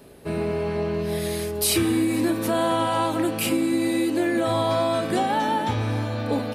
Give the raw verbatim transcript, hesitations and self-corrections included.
Tu ne parles qu'une langue.